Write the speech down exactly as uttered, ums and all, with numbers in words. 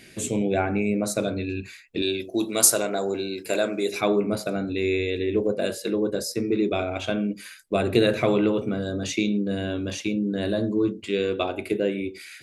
ويعني مثلا ال- الكود مثلا او الكلام بيتحول مثلا ل- للغه أس لغه اسمبلي، عشان بعد كده يتحول لغه ماشين ماشين لانجويج، بعد كده